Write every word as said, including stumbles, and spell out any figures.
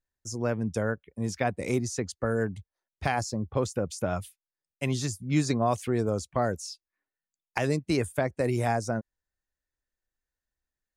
eleven Dirk, and he's got the eighty-six Bird passing post-up stuff, and he's just using all three of those parts. I think the effect that he has on